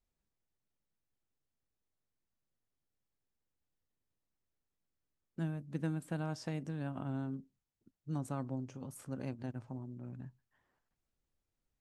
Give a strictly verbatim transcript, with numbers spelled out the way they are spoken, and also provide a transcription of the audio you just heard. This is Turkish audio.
Evet, bir de mesela şeydir ya, e, nazar boncuğu asılır evlere falan böyle.